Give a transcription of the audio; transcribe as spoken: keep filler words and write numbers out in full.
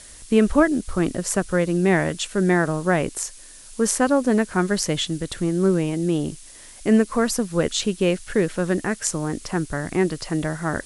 The important point of separating marriage from marital rights was settled in a conversation between Louis and me, in the course of which he gave proof of an excellent temper and a tender heart.